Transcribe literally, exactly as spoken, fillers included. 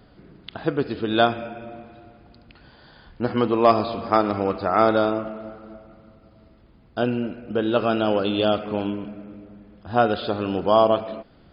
أحبتي في الله، نحمد الله سبحانه وتعالى أن بلغنا وإياكم هذا الشهر المبارك